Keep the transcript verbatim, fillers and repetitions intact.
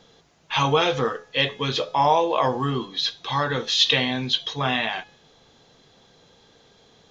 However, it was all a ruse, part of Stan's plan.